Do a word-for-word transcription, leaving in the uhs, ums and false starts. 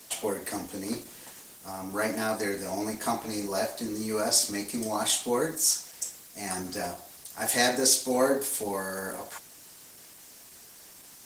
washboard company. Um, right now they're the only company left in the U S making washboards, and uh, I've had this board for